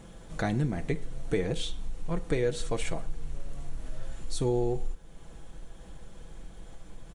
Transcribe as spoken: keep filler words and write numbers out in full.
kinematic pairs, or pairs for short. So